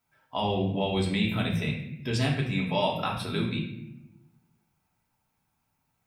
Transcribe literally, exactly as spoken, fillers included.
oh, woe is me kind of thing. There's empathy involved, absolutely.